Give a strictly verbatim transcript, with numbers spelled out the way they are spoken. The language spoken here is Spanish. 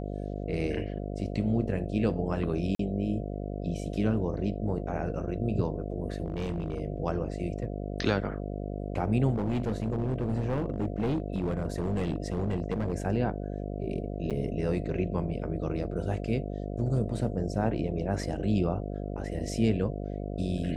Eh, si estoy muy tranquilo pongo algo indie, y si quiero algo ritmo, algo rítmico me pongo un Eminem o algo así, ¿viste? Claro. Camino un poquito, cinco minutos, qué sé yo, doy play y bueno, según el, según el tema que salga, eh, le, le doy ritmo a mi, a mi corrida. Pero ¿sabes qué? Nunca me puse a pensar y a mirar hacia arriba, hacia el cielo, y